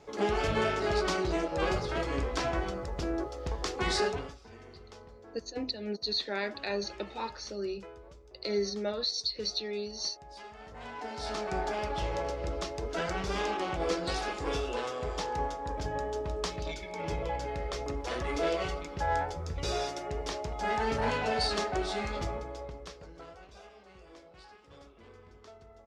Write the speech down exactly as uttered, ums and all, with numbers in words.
The symptoms described as apoxily is most histories.